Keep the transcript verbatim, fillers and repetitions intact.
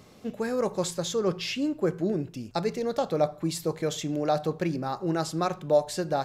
cinque euro costa solo cinque punti. Avete notato l'acquisto che ho simulato prima? Una smart box da